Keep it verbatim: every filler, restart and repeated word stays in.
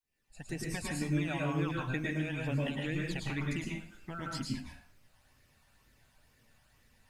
Cette espèce est nommée en l'honneur d'Emmanuel van Meijden qui a collecté l'holotype.